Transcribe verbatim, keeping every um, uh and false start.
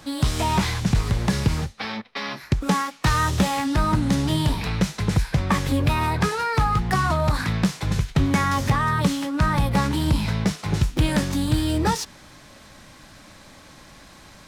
いて若気のに秋めんの顔長い前髪ビューティーの